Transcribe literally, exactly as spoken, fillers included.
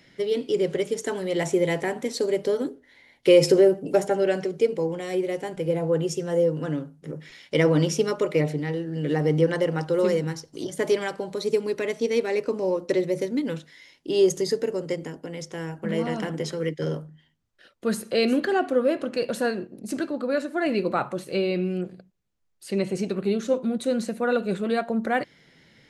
bien y de precio está muy bien. Las hidratantes, sobre todo, que estuve gastando durante un tiempo una hidratante que era buenísima de, bueno, era buenísima porque al final la vendía una dermatóloga y Sí. demás. Y esta tiene una composición muy parecida y vale como tres veces menos. Y estoy súper contenta con esta, con la Ah. hidratante, sobre todo. Pues eh, nunca la probé porque, o sea, siempre como que voy a Sephora y digo, va, pues em, si necesito, porque yo uso mucho en Sephora lo que suelo ir a comprar.